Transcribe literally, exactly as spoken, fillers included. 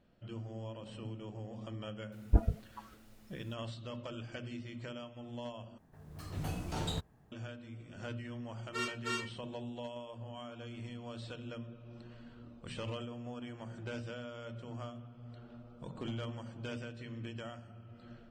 عبده ورسوله أما بعد فإن أصدق الحديث كلام الله الهدي هدي محمد صلى الله عليه وسلم وشر الأمور محدثاتها وكل محدثة بدعة